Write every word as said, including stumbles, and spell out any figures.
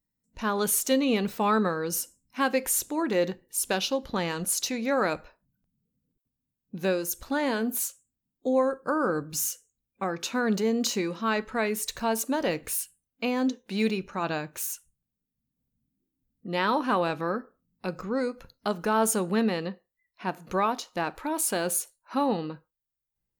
Palestinian farmers have exported special plants to Europe. Those plants, or herbs, are turned into high-priced cosmetics and beauty products. Now, however, a group of Gaza women have brought that process home.